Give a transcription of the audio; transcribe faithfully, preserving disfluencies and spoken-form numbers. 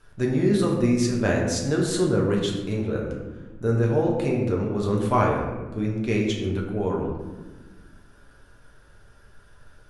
The news of these events no sooner reached England than the whole kingdom was on fire to engage in the quarrel.